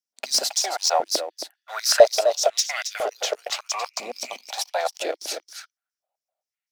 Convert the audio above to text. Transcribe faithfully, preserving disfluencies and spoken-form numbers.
gives us two results, and we say select some display objects.